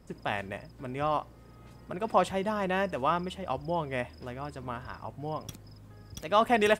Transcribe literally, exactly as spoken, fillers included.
สิบแปดเนี่ยมันก็มันก็พอใช้ได้นะแต่ว่าไม่ใช่ออฟม่วงไงแล้วก็จะมาหาออฟม่วงแต่ก็แค่นี้แหละ